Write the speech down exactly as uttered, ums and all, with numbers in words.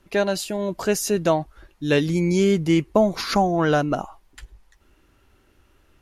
Incarnation précédant la lignée des Panchen Lama.